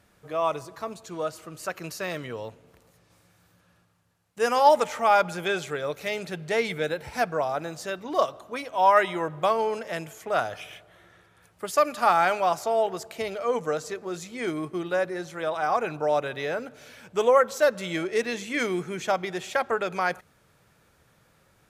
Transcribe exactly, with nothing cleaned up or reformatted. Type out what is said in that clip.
God as it comes to us from Second Samuel. Then all the tribes of Israel came to David at Hebron and said, "Look, we are your bone and flesh. For some time, while Saul was king over us, it was you who led Israel out and brought it in. The Lord said to you, 'It is you who shall be the shepherd of my people.'